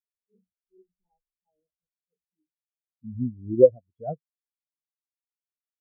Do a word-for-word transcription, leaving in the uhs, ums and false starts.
Mm-hmm. You will have the check.